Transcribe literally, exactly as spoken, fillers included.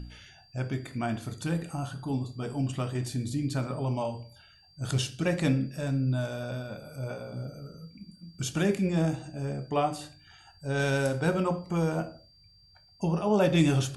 heb ik mijn vertrek aangekondigd bij Omslaghit. Sindsdien zijn er allemaal gesprekken en uh, uh, besprekingen uh, plaats. Uh, we hebben op, uh, over allerlei dingen gesproken.